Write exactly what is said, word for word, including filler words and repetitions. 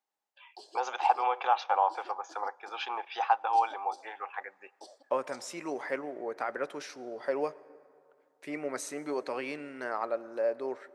ناس بتحب مايكل عشان العاطفة بس مركزوش ان في حد هو اللي موجه له الحاجات دي. اه تمثيله حلو وتعبيرات وشه حلوة، في ممثلين بيبقوا طاغيين على الدور.